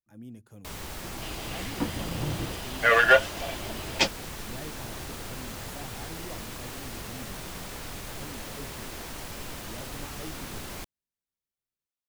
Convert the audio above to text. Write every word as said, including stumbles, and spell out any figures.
Aminu Kano. There we go.